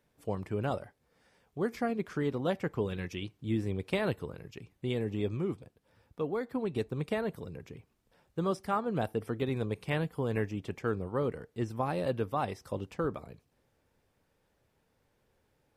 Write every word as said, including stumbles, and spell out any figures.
form to another. We're trying to create electrical energy using mechanical energy, the energy of movement. But where can we get the mechanical energy? The most common method for getting the mechanical energy to turn the rotor is via a device called a turbine.